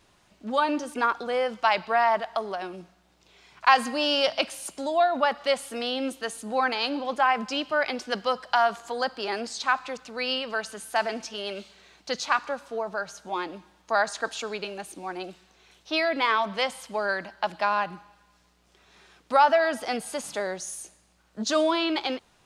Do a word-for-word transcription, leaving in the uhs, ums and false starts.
One does not live by bread alone. As we explore what this means this morning, we'll dive deeper into the book of Philippians, chapter three, verses seventeen to chapter four, verse one, for our scripture reading this morning. Hear now this word of God. Brothers and sisters, join in